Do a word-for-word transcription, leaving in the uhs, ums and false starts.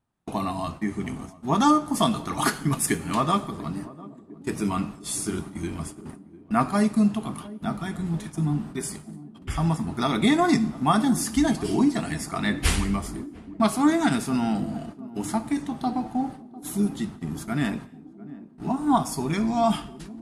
かなっていうふうに思います。和田アキ子さんだったらわかりますけどね。和田アキ子さんはね、鉄腕するって言いますけど、ね、中居くんとかか。中居くんも鉄腕ですよ。さんまさんも。だから芸能人、麻雀好きな人多いじゃないですかねって思いますよ。まあそれ以外のその、お酒とタバコ数値っていうんですかね。まあそれは、